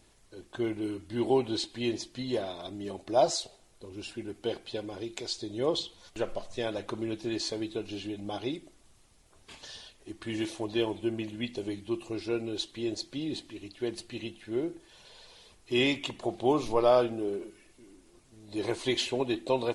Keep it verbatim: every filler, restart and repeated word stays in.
que le bureau de Spi and Spi a, a mis en place. Donc je suis le père Pierre-Marie Castaignos. J'appartiens à la communauté des serviteurs de Jésus et de Marie. Et puis j'ai fondé en deux mille huit avec d'autres jeunes Spi and Spi, spirituels spiritueux, et qui proposent voilà, une, des réflexions, des temps de